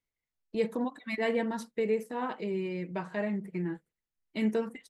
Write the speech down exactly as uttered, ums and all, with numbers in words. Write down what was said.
Y es como que me da ya más pereza eh, bajar a entrenar. Entonces,